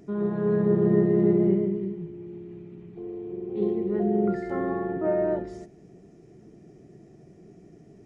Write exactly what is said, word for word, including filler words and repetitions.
Even songbirds